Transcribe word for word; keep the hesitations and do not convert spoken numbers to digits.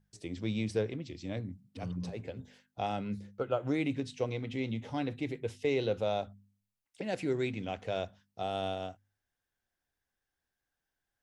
listings, we use the images, you know, we have mm-hmm. them taken, um, but like really good, strong imagery, and you kind of give it the feel of a, you know, if you were reading like a, uh,